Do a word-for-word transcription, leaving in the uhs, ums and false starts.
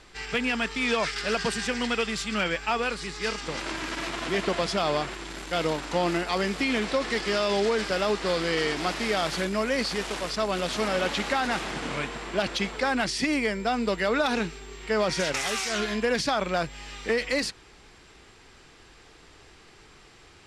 Venía metido en la posición número diecinueve. A ver si es cierto. Y esto pasaba, claro, con Aventín el toque que ha dado vuelta el auto de Matías Nolés. Y esto pasaba en la zona de la chicana. Correcto. Las chicanas siguen dando que hablar. ¿Qué va a hacer? Hay que enderezarlas. Eh, es